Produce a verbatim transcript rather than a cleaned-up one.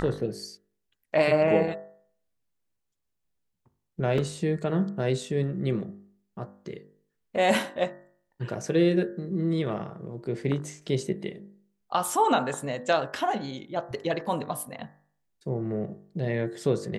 そうです、そうです。結構、え来週かな来週にもあって、ー、えー、え、なんかそれには僕振り付けしてて、あ、そうなんですね。じゃあ、かなりやって、やり込んでますね。そうもう大学、そうですね。